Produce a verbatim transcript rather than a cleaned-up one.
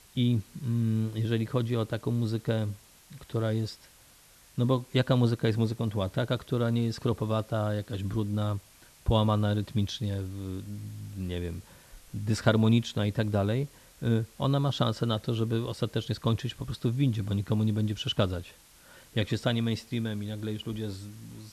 I mm, jeżeli chodzi o taką muzykę, która jest, no bo jaka muzyka jest muzyką tła? Taka, która nie jest kropowata, jakaś brudna, połamana rytmicznie, nie wiem, dysharmoniczna i tak dalej, ona ma szansę na to, żeby ostatecznie skończyć po prostu w windzie, bo nikomu nie będzie przeszkadzać. Jak się stanie mainstreamem i nagle już ludzie z, z